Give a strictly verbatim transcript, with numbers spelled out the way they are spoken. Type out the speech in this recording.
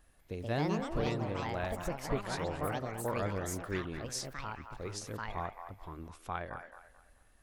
They then put in their lead, quicksilver, or other ingredients, and placed their pot upon the fire.